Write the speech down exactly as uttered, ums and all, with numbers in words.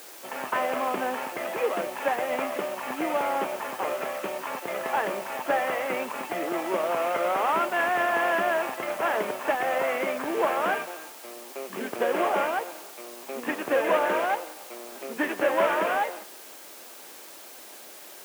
I am honest, you are saying you are honest. I'm saying you are honest. I'm saying what? You say what? Did you say what? Did you say what?